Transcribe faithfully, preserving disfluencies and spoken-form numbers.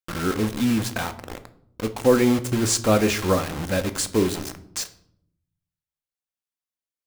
murder of Eve's apple, according to the Scottish rhyme that exposes it.